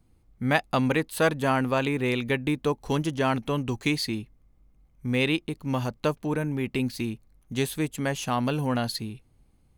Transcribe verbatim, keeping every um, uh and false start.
ਮੈਂ ਅੰਮ੍ਰਿਤਸਰ ਜਾਣ ਵਾਲੀ ਰੇਲਗੱਡੀ ਤੋਂ ਖੁੰਝ ਜਾਣ ਤੋਂ ਦੁਖੀ ਸੀ। ਮੇਰੀ ਇੱਕ ਮਹੱਤਵਪੂਰਨ ਮੀਟਿੰਗ ਸੀ ਜਿਸ ਵਿੱਚ ਮੈਂ ਸ਼ਾਮਲ ਹੋਣਾ ਸੀ।